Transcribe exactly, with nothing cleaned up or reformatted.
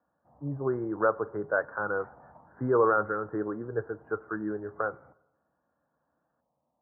easily replicate that kind of feel around your own table, even if it's just for you and your friends.